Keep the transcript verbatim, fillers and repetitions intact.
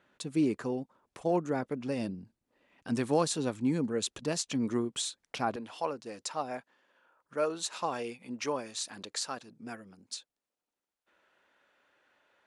to vehicle poured rapidly in, and the voices of numerous pedestrian groups clad in holiday attire rose high in joyous and excited merriment.